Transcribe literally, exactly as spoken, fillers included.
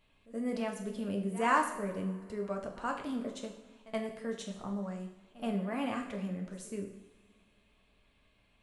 Then the damsel became exasperated and threw both the pocket handkerchief and the kerchief on the way, and ran after him in pursuit.